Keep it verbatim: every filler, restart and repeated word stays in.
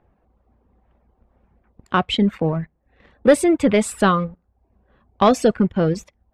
Option four. Listen to this song, also composed